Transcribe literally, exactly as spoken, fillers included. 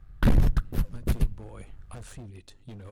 My little boy, I feel it, you know.